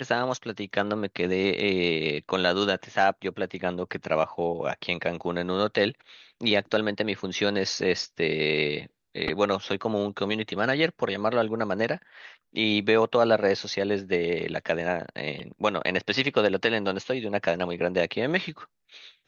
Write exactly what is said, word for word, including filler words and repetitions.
estábamos platicando, me quedé eh, con la duda. Te estaba yo platicando que trabajo aquí en Cancún en un hotel y actualmente mi función es, este, eh, bueno, soy como un community manager, por llamarlo de alguna manera, y veo todas las redes sociales de la cadena, eh, bueno, en específico del hotel en donde estoy, de una cadena muy grande aquí en México.